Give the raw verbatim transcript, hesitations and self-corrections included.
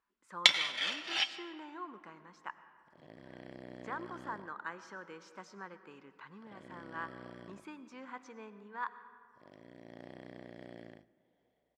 創業よんじゅっしゅうねんを迎えました。ジャンボさんの愛称で親しまれている谷村さんはにせんじゅうはちねんには